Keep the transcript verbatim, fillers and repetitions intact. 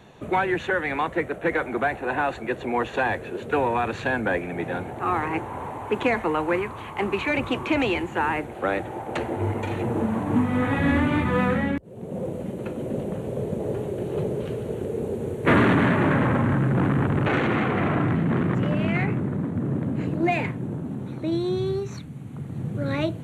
While you're serving them, I'll take the pickup and go back to the house and get some more sacks. There's still a lot of sandbagging to be done. All right. Be careful, though, will you? And be sure to keep Timmy inside. Right. Dear Flip, please write